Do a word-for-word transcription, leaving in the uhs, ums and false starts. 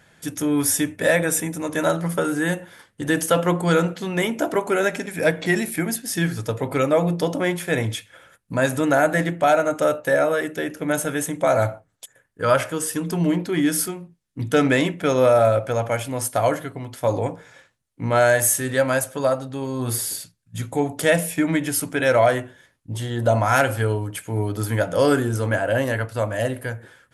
Que tu se pega assim, tu não tem nada pra fazer, e daí tu tá procurando, tu nem tá procurando aquele, aquele filme específico, tu tá procurando algo totalmente diferente. Mas do nada ele para na tua tela e tu, aí tu começa a ver sem parar. Eu acho que eu sinto muito isso, e também pela, pela parte nostálgica, como tu falou, mas seria mais pro lado dos, de qualquer filme de super-herói de, da Marvel, tipo, dos Vingadores, Homem-Aranha, Capitão América.